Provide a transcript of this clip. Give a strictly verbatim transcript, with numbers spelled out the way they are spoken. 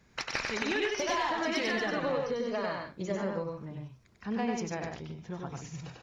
제가 정말 지금 이 자 살고, 지은 씨가 이 자 살고, 네. 간간히 제가 이렇게 들어가겠습니다.